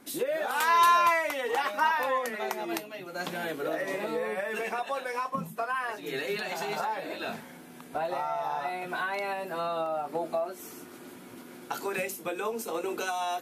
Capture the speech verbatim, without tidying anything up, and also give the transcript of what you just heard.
Ay, ay, hapon. May batas kamay, bro. May hapon, may hapon sa tanan. Sige, ila, isa-isa. Ila. Bale, I'm Ayan, uh, vocals. Ako na is Balong sa unong ka